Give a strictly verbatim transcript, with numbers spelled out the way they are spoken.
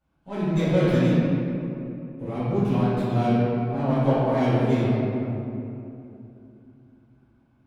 I didn't get hurt any, but I would like to know how I got way over here.